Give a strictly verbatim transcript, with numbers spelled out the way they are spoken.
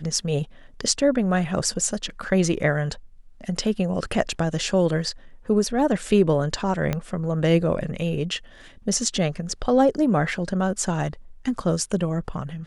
witness me disturbing my house with such a crazy errand, and taking old Ketch by the shoulders, who was rather feeble and tottering from lumbago and age, Missus Jenkins politely marshalled him outside and closed the door upon him.